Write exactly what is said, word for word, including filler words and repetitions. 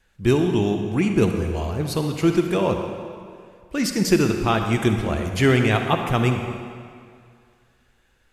build or rebuild their lives on the truth of God. Please consider the part you can play during our upcoming